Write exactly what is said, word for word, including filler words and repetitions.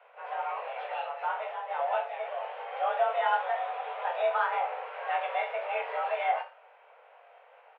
खाते खाते आवाज देखो, जो जो भी आज तक अकेमा है, यहाँ के बेसिक नीड्स जो भी है